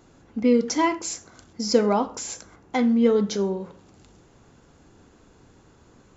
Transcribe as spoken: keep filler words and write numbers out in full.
Beautex, Xorex, and Myojo.